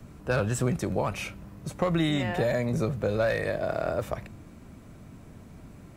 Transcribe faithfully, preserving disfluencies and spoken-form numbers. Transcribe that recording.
that I just went to watch. It's probably yeah. Gangs of Ballet. Uh, fuck.